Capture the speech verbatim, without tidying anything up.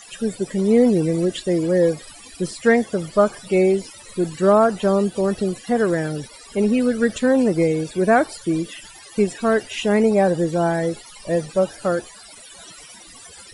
which was the communion in which they lived. The strength of Buck's gaze would draw John Thornton's head around, and he would return the gaze without speech, his heart shining out of his eyes as Buck's heart